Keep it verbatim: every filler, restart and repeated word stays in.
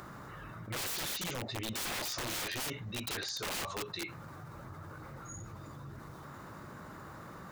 Mais ceux-ci vont évidemment s'engager dès qu'elle sera votée.